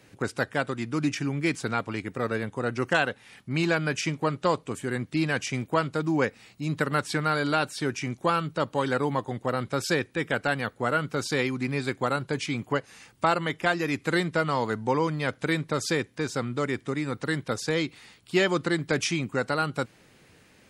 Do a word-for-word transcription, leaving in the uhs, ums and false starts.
Staccato di dodici lunghezze, Napoli che però deve ancora giocare. Milan cinquantotto, Fiorentina cinquantadue, Internazionale Lazio cinquanta, poi la Roma con quarantasette, Catania quarantasei, Udinese quarantacinque, Parma e Cagliari trentanove, Bologna trentasette, Sampdoria e Torino trentasei, Chievo trentacinque, Atalanta